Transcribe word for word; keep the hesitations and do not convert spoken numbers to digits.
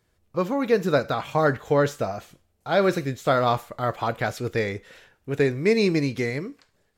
Before we get into that, that hardcore stuff, I always like to start off our podcast with a with a mini mini game.